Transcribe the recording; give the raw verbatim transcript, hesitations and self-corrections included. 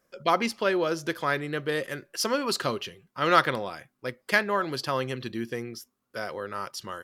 Bobby's play was declining a bit, and some of it was coaching. I'm not going to lie. Like, Ken Norton was telling him to do things that were not smart.